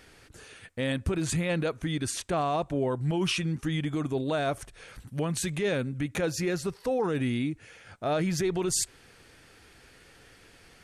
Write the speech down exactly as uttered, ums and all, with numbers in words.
and put his hand up for you to stop or motion for you to go to the left. Once again, because he has authority, uh, he's able to